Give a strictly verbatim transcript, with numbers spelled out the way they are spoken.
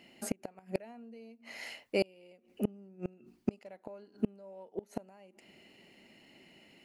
cita más grande, eh, mm, mi caracol no usa nada de